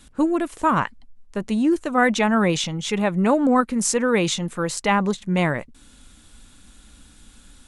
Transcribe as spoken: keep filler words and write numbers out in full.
Who would have thought that the youth of our generation should have no more consideration for established merit?